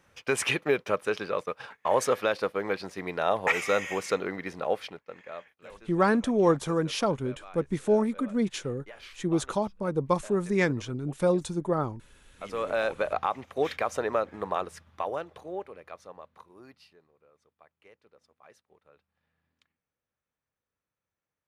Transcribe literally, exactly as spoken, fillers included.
Das geht mir tatsächlich auch so. Außer vielleicht auf irgendwelchen Seminarhäusern, wo es dann irgendwie diesen Aufschnitt dann gab. He ran towards her and shouted, but before he could reach her, she was caught by the buffer of the engine and fell to the ground. Also äh, Abendbrot, gab es dann immer ein normales Bauernbrot oder gab es auch mal Brötchen oder so Baguette oder so Weißbrot halt?